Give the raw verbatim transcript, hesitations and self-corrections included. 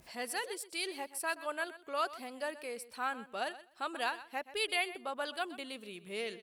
Hazel steel hexagonal cloth hanger के स्थान पर हमरा हैप्पीडेंट बबल गम डिलीवरी भेल।